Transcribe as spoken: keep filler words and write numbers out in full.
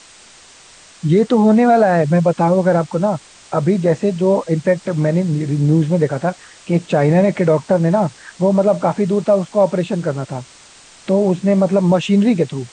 ये तो होने वाला है, मैं बताऊं अगर आपको ना, अभी जैसे जो इनफैक्ट मैंने न्यूज में देखा था कि एक चाइना ने के डॉक्टर ने ना, वो मतलब काफी दूर था, उसको ऑपरेशन करना था, तो उसने मतलब मशीनरी के थ्रू